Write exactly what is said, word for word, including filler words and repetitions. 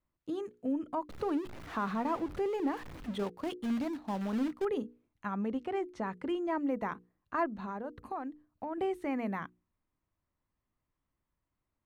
ᱤᱧ ᱩᱱ ᱚᱠᱛᱚᱧ ᱦᱟᱦᱟᱲᱟ ᱩᱛᱟᱹᱨ ᱞᱮᱱᱟ ᱡᱚᱠᱷᱮᱡ ᱤᱧᱨᱮᱱ ᱦᱚᱢᱚᱱᱤᱧ ᱠᱩᱲᱤ ᱟᱢᱮᱨᱤᱠᱟ ᱨᱮ ᱪᱟᱹᱠᱨᱤᱭ ᱧᱟᱢ ᱞᱮᱫᱟ ᱟᱨ ᱵᱷᱟᱨᱚᱛ ᱠᱷᱚᱱ ᱚᱸᱰᱮᱭ ᱥᱮᱱ ᱮᱱᱟ ᱾